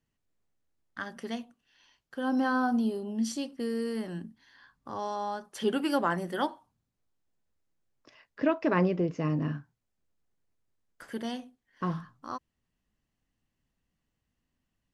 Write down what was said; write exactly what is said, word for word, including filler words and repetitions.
아, 그래? 그러면 이 음식은, 어, 재료비가 많이 들어? 그렇게 많이 들지 않아. 그래? 아, 어,